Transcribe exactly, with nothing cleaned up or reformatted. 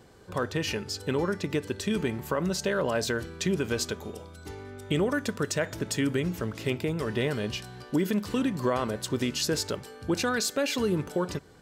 partitions in order to get the tubing from the sterilizer to the VistaCool. In order to protect the tubing from kinking or damage, we've included grommets with each system, which are especially important